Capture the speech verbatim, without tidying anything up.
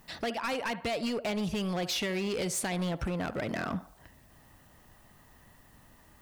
Like, I, I bet you anything, like, Sherry is signing a prenup right now.